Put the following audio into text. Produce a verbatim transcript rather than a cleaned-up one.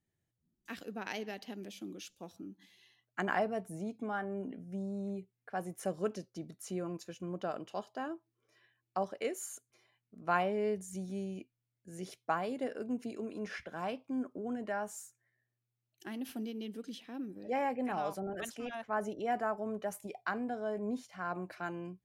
Ach, über Albert haben wir schon gesprochen. An Albert sieht man, wie quasi zerrüttet die Beziehung zwischen Mutter und Tochter auch ist, weil sie sich beide irgendwie um ihn streiten, ohne dass eine von denen den wirklich haben will. Ja, ja, genau, genau. Sondern Manchmal es geht quasi eher darum, dass die andere nicht haben kann,